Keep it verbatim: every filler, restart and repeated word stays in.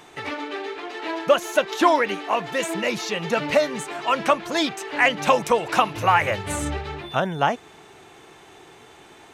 The security of this nation depends on complete and total compliance. Unlike